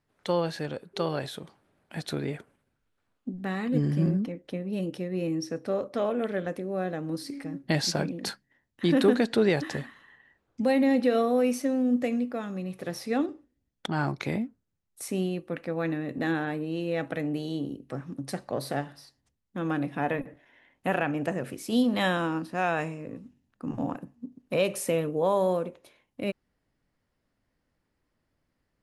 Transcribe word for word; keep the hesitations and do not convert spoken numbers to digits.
Todo, ese, todo eso estudié. Vale, qué, Ujú. qué, qué bien, qué bien. O sea, todo, todo lo relativo a la música. Exacto. Bien. ¿Y tú qué estudiaste? Bueno, yo hice un técnico de administración. Ah, ok. Sí, porque bueno, nada, allí aprendí pues muchas cosas, a manejar herramientas de oficina, ¿sabes? Como Excel, Word.